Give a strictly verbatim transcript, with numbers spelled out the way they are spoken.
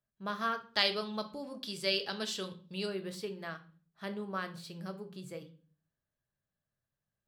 ꯃꯍꯥꯛ ꯇꯥꯏꯕꯪ ꯃꯄꯨꯕꯨ ꯀꯤꯖꯩ ꯑꯃꯁꯨꯡ ꯃꯤꯑꯣꯏꯕꯁꯤꯡꯅ ꯍꯅꯨꯃꯥꯟ ꯁꯤꯡꯍꯕꯨ ꯀꯤꯖꯩ꯫